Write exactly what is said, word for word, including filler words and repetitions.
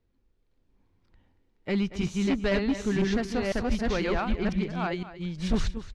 Elle était si belle que le chasseur s'apitoya et lui dit « Sauve